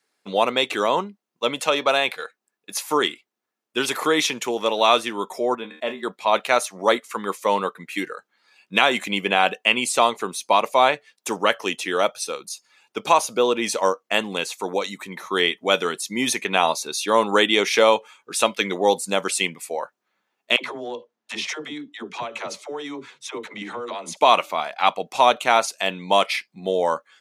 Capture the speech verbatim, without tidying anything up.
Want to make your own? Let me tell you about Anchor. It's free. There's a creation tool that allows you to record and edit your podcast right from your phone or computer. Now you can even add any song from Spotify directly to your episodes. The possibilities are endless for what you can create, whether it's music analysis, your own radio show, or something the world's never seen before. Anchor will distribute your podcast for you so it can be heard on Spotify, Apple Podcasts, and much more.